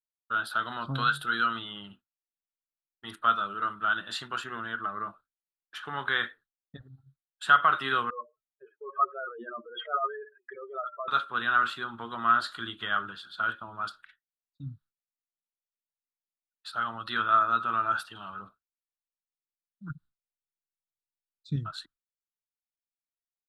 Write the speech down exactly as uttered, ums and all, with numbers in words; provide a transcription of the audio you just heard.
En plan, está como todo destruido mi, mis patas, bro. En plan, es imposible unirla, bro. Es como que se ha partido, bro. Es por falta de relleno, pero es que a la vez creo que las patas podrían haber sido un poco más cliqueables, ¿sabes? Como más... Sí. Está como, tío, da, da toda la lástima, bro. Sí. Así.